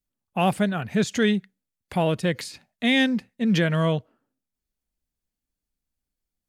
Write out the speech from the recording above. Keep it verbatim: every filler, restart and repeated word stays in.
often on history, politics, and, in general,